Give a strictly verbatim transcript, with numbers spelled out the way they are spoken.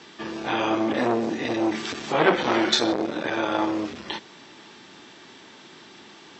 Um, in, in phytoplankton, um,